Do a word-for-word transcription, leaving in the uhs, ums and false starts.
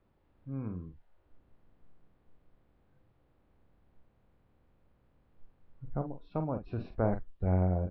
Hmm. I somewhat suspect that